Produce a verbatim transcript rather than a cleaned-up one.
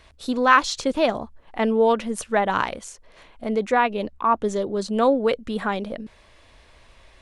He lashed his tail and rolled his red eyes, and the dragon opposite was no whit behind him.